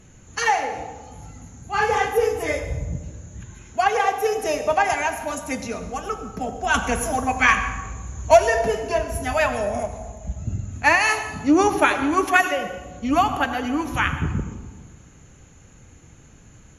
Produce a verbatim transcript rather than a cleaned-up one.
Hey! Why you did Why you did Baba Yara Sports Stadium? What look Popo and Casson Papa? Olympic Games now where Eh? You will fight, you will fight, you will fight, you will fight.